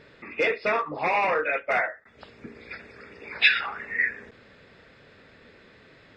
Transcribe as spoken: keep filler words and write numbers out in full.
Hit something hard up there.